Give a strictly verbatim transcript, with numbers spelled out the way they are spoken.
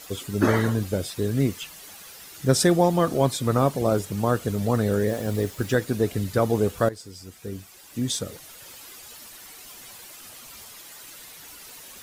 was for the million invested in each. Now, say Walmart wants to monopolize the market in one area, and they've projected they can double their prices if they do so.